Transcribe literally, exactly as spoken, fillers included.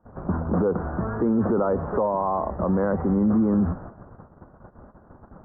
the things that I saw American Indians